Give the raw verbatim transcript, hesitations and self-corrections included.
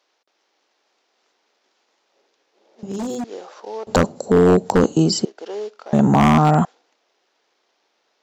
видео фото куклы из игры кальмара